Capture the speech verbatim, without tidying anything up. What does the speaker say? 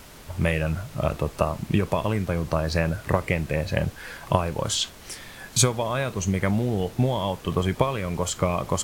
meidän ää, tota, jopa alintajuntaiseen rakenteeseen aivoissa. Se on vaan ajatus, mikä mua auttoi tosi paljon, koska, koska